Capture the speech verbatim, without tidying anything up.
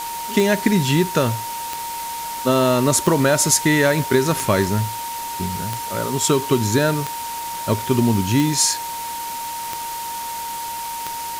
quem acredita na, nas promessas que a empresa faz, né? Sim, né? Galera, não sou eu que estou dizendo, é o que todo mundo diz.